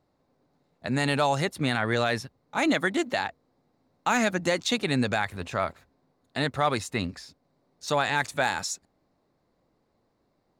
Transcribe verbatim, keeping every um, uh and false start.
And then it all hits me and I realize I never did that. I have a dead chicken in the back of the truck, and it probably stinks. So I act fast.